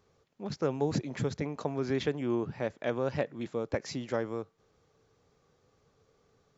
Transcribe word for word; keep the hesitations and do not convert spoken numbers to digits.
What's the most interesting conversation you have ever had with a taxi driver?